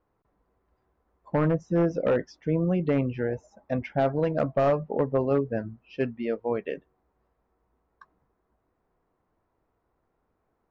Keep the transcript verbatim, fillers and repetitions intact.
Cornices are extremely dangerous and traveling above or below them should be avoided.